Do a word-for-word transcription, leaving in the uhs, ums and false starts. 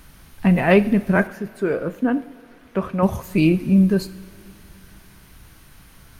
eine eigene Praxis zu eröffnen, doch noch fehlt ihm das